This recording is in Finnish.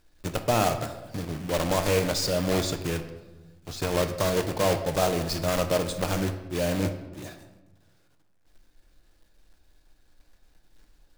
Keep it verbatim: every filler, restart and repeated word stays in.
siitä päältä, niin kuin varmaan heinässä ja muissakin, että jos siihen laitetaan joku kauppa väliin, niin siinä aina tarvitsisi vähän nyppiä ja nyppiä.